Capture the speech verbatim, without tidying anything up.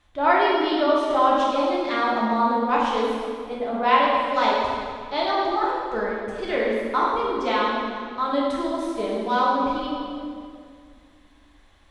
Darting beetles dodge in and out among the rushes in erratic flight, and a blackbird titters up and down on a tool stem while repeating